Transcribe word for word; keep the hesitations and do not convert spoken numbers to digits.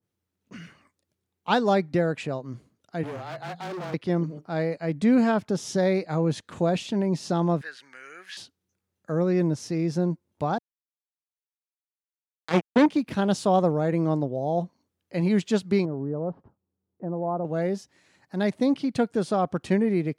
I like Derek Shelton. I, I, I like him. I, I do have to say I was questioning some of his moves early in the season, but I think he kind of saw the writing on the wall, and he was just being a realist in a lot of ways. And I think he took this opportunity to